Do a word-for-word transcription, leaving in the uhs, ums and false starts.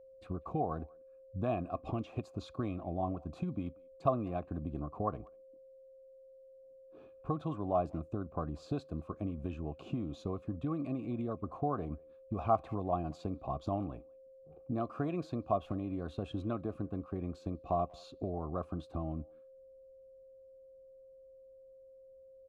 to record, then a punch hits the screen along with the two beep, telling the actor to begin recording. Pro Tools relies on a third-party system for any visual cues, so if you're doing any A D R recording, you'll have to rely on sync pops only. Now, creating sync pops for an A D R session is no different than creating sync pops or reference tone